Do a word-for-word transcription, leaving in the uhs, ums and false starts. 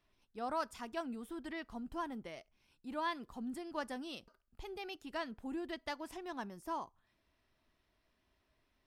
여러 자격 요소들을 검토하는데 이러한 검증 과정이 팬데믹 기간 보류됐다고 설명하면서